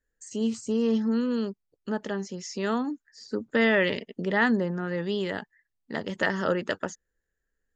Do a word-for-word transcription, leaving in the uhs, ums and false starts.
Sí, sí, es un- una transición súper grande, ¿no? De vida la que estás ahorita pasando.